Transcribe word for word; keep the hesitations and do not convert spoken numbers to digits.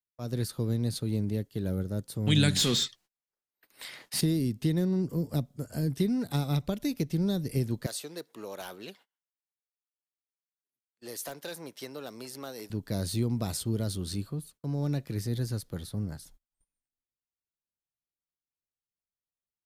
padres jóvenes hoy en día que la verdad son... Muy laxos. Sí, tienen, un, uh, uh, tienen a, aparte de que tienen una educación deplorable, le están transmitiendo la misma educación basura a sus hijos. ¿Cómo van a crecer esas personas?